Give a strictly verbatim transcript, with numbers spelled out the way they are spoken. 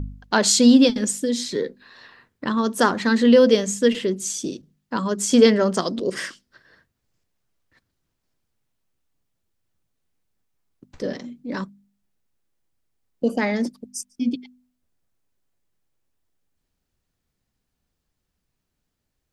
啊，十一点四十，然后早上是六点四十起，然后七点钟早读。对，然后就反正从七点。